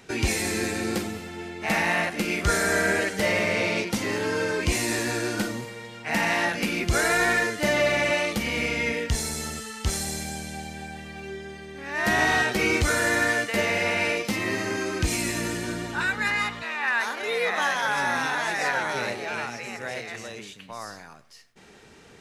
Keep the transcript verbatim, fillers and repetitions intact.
To you, happy birthday to you, happy birthday, dear. Happy birthday to you. All right now. Arriba. Yeah. Yeah. Yeah. Yeah. Congratulations. Far out.